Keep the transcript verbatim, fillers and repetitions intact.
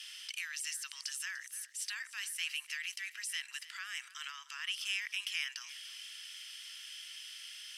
irresistible desserts. Start by saving thirty-three percent with Prime on all body care and candle.